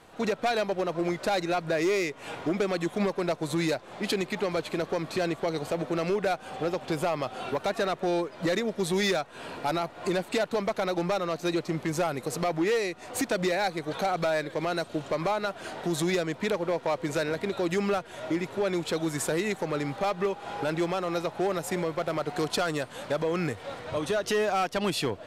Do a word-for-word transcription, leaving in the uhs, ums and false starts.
kuja pale ambapo unapomhitaji labda yeye umpe majukumu ya kwenda kuzuia. Hicho ni kitu ambacho kinakuwa mtihani kwake, kwa sababu kuna muda unaweza kutazama wakati anapojaribu kuzuia ana, inafikia hatua mpaka anagombana na wachezaji wa timu pinzani, kwa sababu yeye si tabia yake kukaba, yani kwa maana kupambana kuzuia mipira kutoka kwa wapinzani. Lakini kwa ujumla ilikuwa ni uchaguzi sahihi kwa mwalimu Pablo, na ndio maana unaweza kuona Simba wamepata matokeo chanya ya bao nne. Uchache uh, cha mwisho,